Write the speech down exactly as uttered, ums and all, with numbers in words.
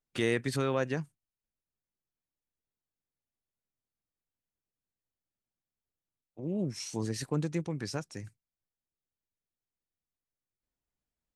¿Qué episodio vaya? Uf, pues ¿ese cuánto tiempo empezaste?